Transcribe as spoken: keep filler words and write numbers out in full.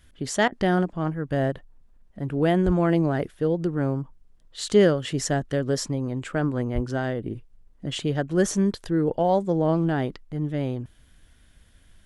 She sat down upon her bed, and when the morning light filled the room, still she sat there listening in trembling anxiety, as she had listened through all the long night in vain.